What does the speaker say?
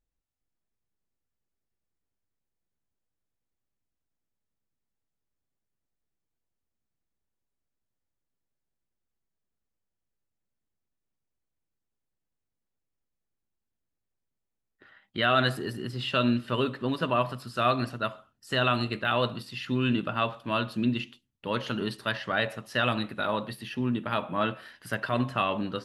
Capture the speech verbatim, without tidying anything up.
Ja, und es, es, es ist schon verrückt. Man muss aber auch dazu sagen, es hat auch sehr lange gedauert, bis die Schulen überhaupt mal, zumindest Deutschland, Österreich, Schweiz, hat sehr lange gedauert, bis die Schulen überhaupt mal das erkannt haben, dass